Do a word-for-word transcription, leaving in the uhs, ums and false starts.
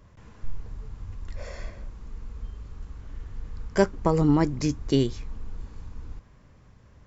как поломать детей